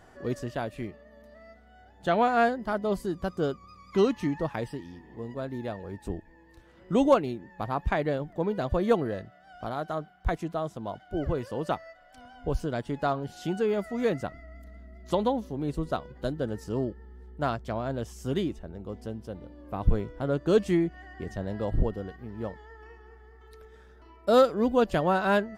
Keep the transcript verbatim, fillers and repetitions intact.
维持下去。蒋万安他都是他的格局都还是以文官力量为主。如果你把他派任，国民党会用人，把他当派去当什么部会首长，或是来去当行政院副院长、总统府秘书长等等的职务，那蒋万安的实力才能够真正的发挥，他的格局也才能够获得了运用。而如果蒋万安